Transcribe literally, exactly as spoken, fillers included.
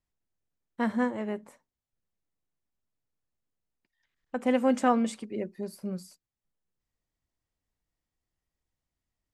Aha, evet. Ha, telefon çalmış gibi yapıyorsunuz.